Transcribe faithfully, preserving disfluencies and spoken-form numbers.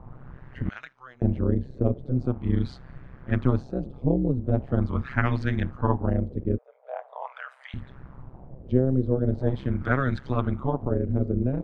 traumatic brain injury, substance abuse, and to assist homeless veterans with housing and programs to get them back on their feet. Jeremy's organization, Veterans Club Incorporated, has a national